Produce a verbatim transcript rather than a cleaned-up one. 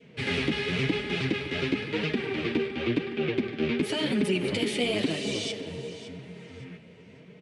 Fahren Sie mit der Fähre.